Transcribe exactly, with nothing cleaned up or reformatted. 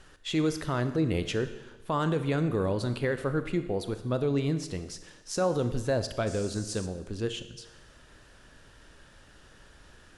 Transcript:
She was kindly natured, fond of young girls, and cared for her pupils with motherly instincts seldom possessed by those in similar positions.